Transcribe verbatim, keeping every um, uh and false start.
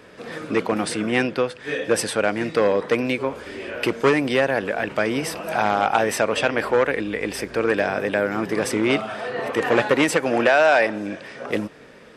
de conocimientos, de asesoramiento técnico que pueden guiar al, al país a, a desarrollar mejor el, el sector de la, de la aeronáutica civil, este, por la experiencia acumulada en, en